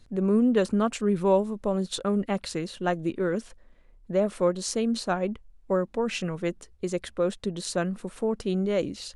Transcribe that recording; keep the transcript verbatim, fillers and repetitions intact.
The moon does not revolve upon its own axis like the Earth, therefore the same side, or a portion of it, is exposed to the sun for fourteen days.